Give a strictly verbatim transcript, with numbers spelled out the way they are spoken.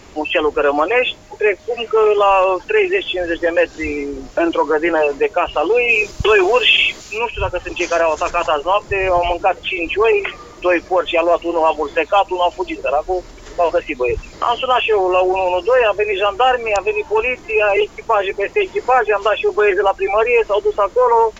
un celul Cărămănești, precum că la treizeci cincizeci de metri într-o grădină de casa lui, doi urși, nu știu dacă sunt cei care au atacat azi noapte, au mâncat cinci oi, doi porci, i-a luat unul, a bursecat, unul a fugit, săracul, s-au găsit băieți. Am sunat și eu la unu unu doi, a venit jandarmii, a venit poliția, echipaje peste echipaje, am dat și eu băieți de la primărie, s-au dus acolo,